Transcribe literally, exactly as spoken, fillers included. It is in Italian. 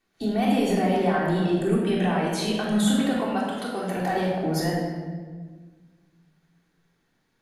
I media israeliani e i gruppi ebraici hanno subito combattuto contro tali accuse.